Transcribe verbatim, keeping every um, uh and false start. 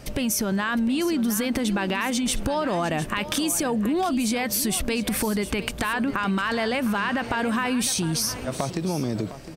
inspecionar mil e duzentas bagagens por hora. Aqui, se algum objeto suspeito for detectado, a mala é levada para o raio-x. A partir do momento